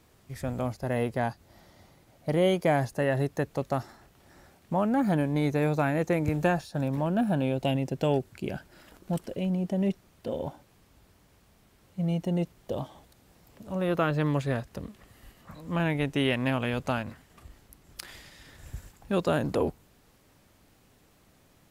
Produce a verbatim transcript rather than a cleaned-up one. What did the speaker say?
Yksi on tuosta reikää, reikäästä ja sitten tota, mä oon nähnyt niitä jotain, etenkin tässä, niin mä oon nähnyt jotain niitä toukkia, mutta ei niitä nyt oo. Ei niitä nyt oo. Oli jotain semmosia, että mä en oikein tiedä, ne oli jotain, jotain toukkia.